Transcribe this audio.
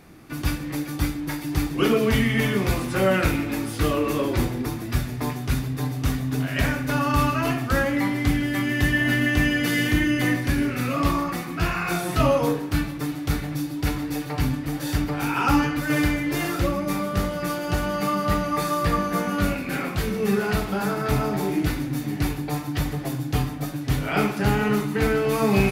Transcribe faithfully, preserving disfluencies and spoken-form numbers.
With the wheels turning so low, and all I pray to the Lord my soul, I pray you, Lord, now to right my way. I'm tired of feeling alone.